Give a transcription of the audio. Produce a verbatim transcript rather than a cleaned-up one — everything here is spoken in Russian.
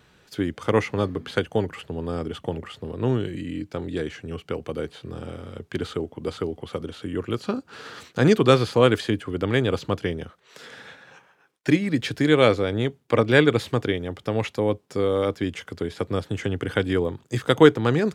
И по-хорошему надо бы писать конкурсному на адрес конкурсного. Ну, и там я еще не успел подать на пересылку, досылку с адреса юрлица. Они туда засылали все эти уведомления о рассмотрениях. Три или четыре раза они продляли рассмотрение, потому что от ответчика, то есть от нас ничего не приходило. И в какой-то момент